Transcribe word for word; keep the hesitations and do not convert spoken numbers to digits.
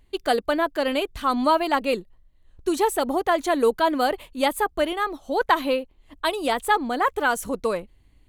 ही कल्पना करणे थांबवावे लागेल. तुझ्या सभोवतालच्या लोकांवर याचा परिणाम होत आहे आणि याचा मला त्रास होतोय.